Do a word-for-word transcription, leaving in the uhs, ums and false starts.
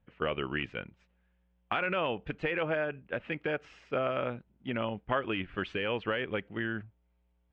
for other reasons. I don't know. Potato Head, I think that's, uh, you know, partly for sales, right? Like we're